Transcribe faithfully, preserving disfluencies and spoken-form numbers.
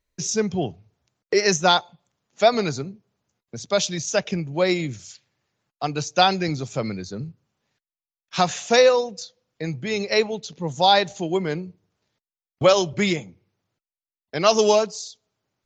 is simple. It is that feminism, especially second wave understandings of feminism, have failed in being able to provide for women well-being. In other words,